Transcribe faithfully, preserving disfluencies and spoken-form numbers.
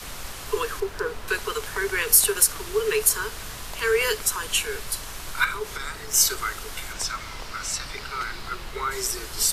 Roy Hooper spoke with the program's service coordinator, Harriet Teichert. How bad is cervical cancer? Pacifica, and why is it